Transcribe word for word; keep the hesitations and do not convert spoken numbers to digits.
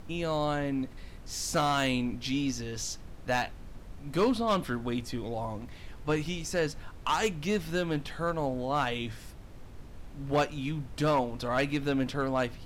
neon sign Jesus that goes on for way too long. But he says, I give them eternal life, what you don't, or I give them eternal life,